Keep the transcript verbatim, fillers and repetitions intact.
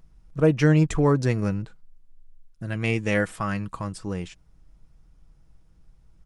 But I journeyed towards England, and I may there find consolation.